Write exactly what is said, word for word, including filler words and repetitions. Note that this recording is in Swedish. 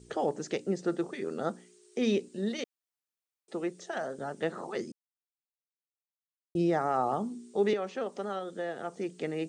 demokratiska institutioner i auktoritära regi. Ja, och vi har kört den här artikeln i